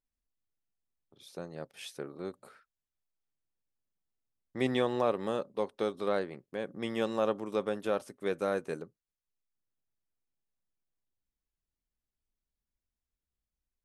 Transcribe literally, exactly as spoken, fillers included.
Üstten yapıştırdık. Minyonlar mı? doktor Driving mi? Minyonlara burada bence artık veda edelim.